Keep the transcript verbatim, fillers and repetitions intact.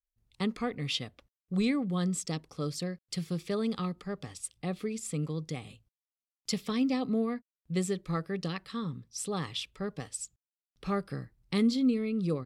and partnership, we're one step closer to fulfilling our purpose every single day. To find out more, visit parker dot com slash purpose. Parker, engineering your